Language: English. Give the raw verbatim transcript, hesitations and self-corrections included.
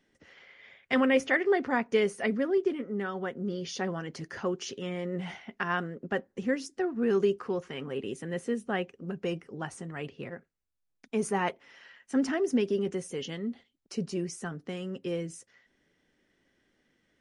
And when I started my practice, I really didn't know what niche I wanted to coach in. Um, but here's the really cool thing, ladies, and this is like the big lesson right here, is that sometimes making a decision to do something is